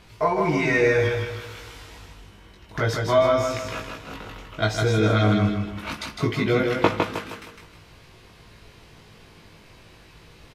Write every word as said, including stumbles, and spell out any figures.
Oh yeah, Quest bars. That's the um, cookie dough.